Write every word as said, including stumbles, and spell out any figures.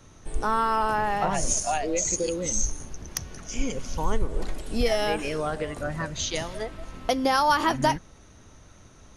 Nice. Right, we have to go to win. Yeah, finally. Yeah. Me and Eli are gonna go have a shower then. And now I have mm-hmm. that